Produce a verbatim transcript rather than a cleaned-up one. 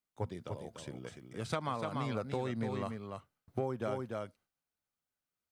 kotitalouksille. Ja samalla, samalla niillä toimilla, toimilla voidaan, voidaan